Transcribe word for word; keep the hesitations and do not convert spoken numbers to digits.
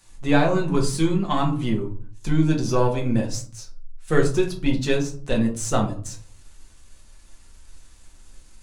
The island was soon on view through the dissolving mists, first its beaches, then its summits.